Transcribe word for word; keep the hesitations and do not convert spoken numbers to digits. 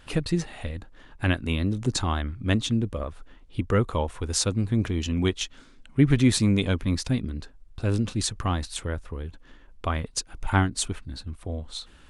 kept his head, and at the end of the time mentioned above, he broke off with a sudden conclusion which, reproducing the opening statement, pleasantly surprised Sir Ethelred by its apparent swiftness and force.